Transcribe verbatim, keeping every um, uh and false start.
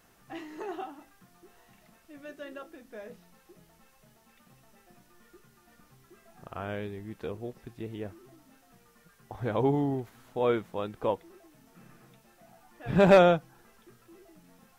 Wie wird ein Doppelpech? Meine Güte, hoch mit dir hier. Oh ja, uh, voll von Kopf.